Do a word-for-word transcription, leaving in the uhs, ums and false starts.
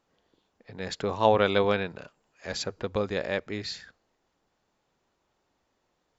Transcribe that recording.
and as to how relevant and acceptable their app is